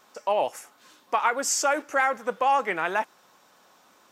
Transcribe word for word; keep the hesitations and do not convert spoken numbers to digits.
off, but I was so proud of the bargain I left